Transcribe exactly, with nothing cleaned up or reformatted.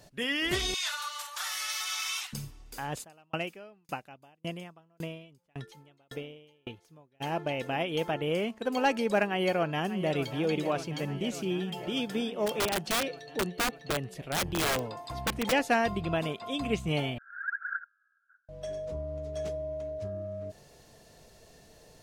di Assalamualaikum, apa kabarnya nih Abang None, Cangcinya Babe. Semoga baik-baik ya Pade. Ketemu lagi bareng Ayah Ronan dari V O A di Washington D C di V O A aja untuk Dance Radio. Seperti biasa di gimana Inggrisnya.